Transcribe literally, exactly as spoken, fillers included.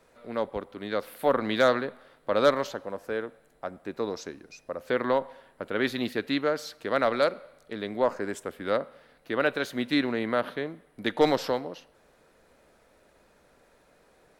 una oportunidad formidable para darnos a conocer ante todos ellos, para hacerlo a través de iniciativas que van a hablar el lenguaje de esta ciudad, que van a transmitir una imagen de cómo somos,